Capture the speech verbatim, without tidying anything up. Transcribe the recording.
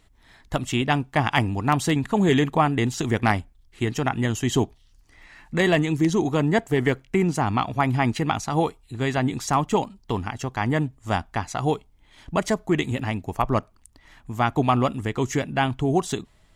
thậm chí đăng cả ảnh một nam sinh không hề liên quan đến sự việc này, khiến cho nạn nhân suy sụp. Đây là những ví dụ gần nhất về việc tin giả mạo hoành hành trên mạng xã hội, gây ra những xáo trộn, tổn hại cho cá nhân và cả xã hội, bất chấp quy định hiện hành của pháp luật. Và cùng bàn luận về câu chuyện đang thu hút sự